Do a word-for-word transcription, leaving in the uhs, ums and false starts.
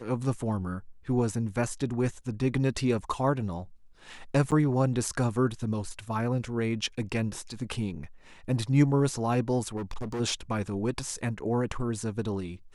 of the former, who was invested with the dignity of cardinal, every one discovered the most violent rage against the king, and numerous libels were published by the wits and orators of Italy,